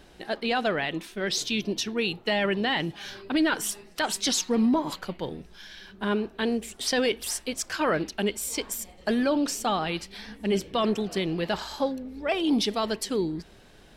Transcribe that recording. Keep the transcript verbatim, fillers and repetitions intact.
at the other end for a student to read there and then. I mean, that's that's just remarkable. Um, and so it's it's current, and it sits alongside and is bundled in with a whole range of other tools.